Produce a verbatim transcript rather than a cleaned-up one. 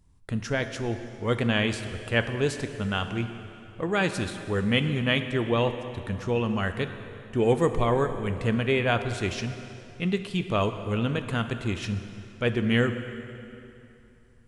Contractual, organized, or capitalistic monopoly arises where men unite their wealth to control a market, to overpower or intimidate opposition, and to keep out or limit competition by the mere